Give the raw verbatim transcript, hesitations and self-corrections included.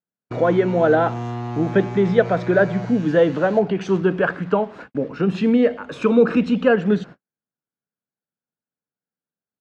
Croyez-moi là, vous vous faites plaisir parce que là du coup vous avez vraiment quelque chose de percutant. Bon, je me suis mis sur mon critical, je me suis...